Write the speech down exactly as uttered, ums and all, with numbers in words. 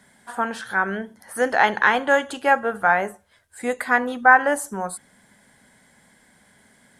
von Schrammen sind ein eindeutiger Beweis für Kannibalismus.